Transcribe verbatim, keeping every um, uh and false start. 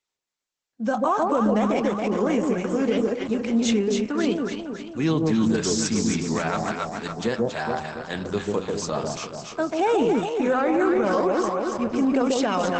The aqua medic fuel is included. You can choose three. We'll do the seaweed wrap, the jetpack, and the foot massage. Okay, here are your robes. You can go shower.